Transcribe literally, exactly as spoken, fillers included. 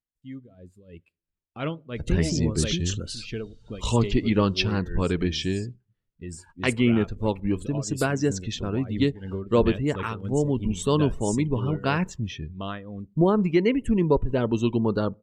few guys like I don't like خاک ایران چند پاره بشه. اگه این اتفاق بیفته مثل بعضی از کشورهای دیگه رابطه اقوام و دوستان و فامیل با هم قطع میشه. ما هم دیگه نمیتونیم با پدر بزرگ و مادر